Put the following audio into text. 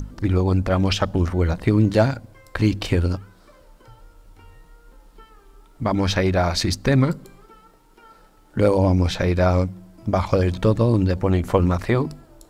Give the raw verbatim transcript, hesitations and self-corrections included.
y luego entramos a configuración ya, clic izquierdo. Vamos a ir a sistema, luego vamos a ir a abajo del todo donde pone información